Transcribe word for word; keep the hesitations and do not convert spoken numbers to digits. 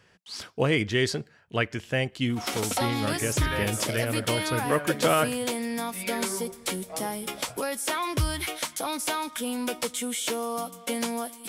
Well, hey, Jason, I'd like to thank you for being our guest again today on Adults Like Broker Talk. Don't sit too tight. Words sound good, don't sound clean, but the truth show up in what